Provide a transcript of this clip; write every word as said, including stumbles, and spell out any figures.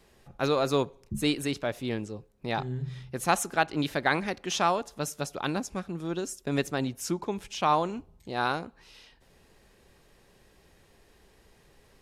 Also, also sehe seh ich bei vielen so, ja. Mhm. Jetzt hast du gerade in die Vergangenheit geschaut, was, was du anders machen würdest. Wenn wir jetzt mal in die Zukunft schauen, ja.